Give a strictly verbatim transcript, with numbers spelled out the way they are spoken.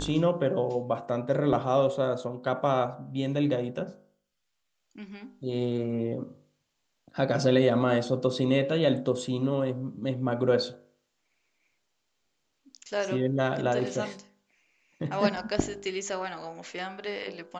tocino, pero bastante relajado, o sea, son capas bien delgaditas. Ujú. Eh, Acá se le llama eso tocineta y al tocino es, es más grueso. ¿Sí Claro, ves la, qué la diferencia? interesante. Ah, bueno, acá se utiliza, bueno, como fiambre, le